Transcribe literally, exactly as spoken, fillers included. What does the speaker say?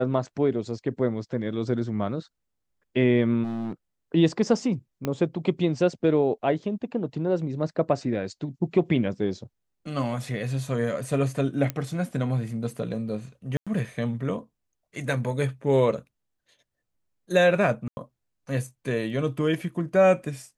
más poderosas que podemos tener los seres humanos. Em, y es que es así, no sé tú qué piensas, pero hay gente que no tiene las mismas capacidades. ¿Tú, tú qué opinas de eso? No, sí, eso es obvio. O sea, los tal- las personas tenemos distintos talentos. Yo, por ejemplo, y tampoco es por... La verdad, ¿no? Este, yo no tuve dificultad,